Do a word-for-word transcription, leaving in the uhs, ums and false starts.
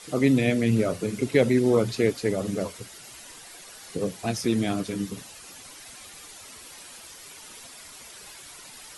अभी नए में ही आते हैं क्योंकि अभी वो अच्छे अच्छे गाने गाते हैं, तो ऐसे ही में आ जाएंगे।